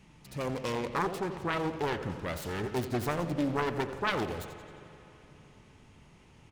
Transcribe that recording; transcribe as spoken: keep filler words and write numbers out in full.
ten A ultra-quiet air compressor is designed to be one of the quietest